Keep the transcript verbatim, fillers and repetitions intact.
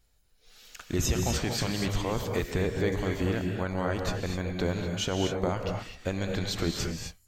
Les circonscriptions limitrophes étaient Vegreville, Wainwright, Edmonton, Sherwood Park, Edmonton Street.